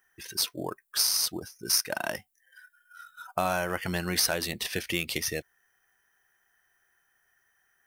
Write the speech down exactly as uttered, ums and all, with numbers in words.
if this works with this guy. Uh, I recommend resizing it to fifty in case you have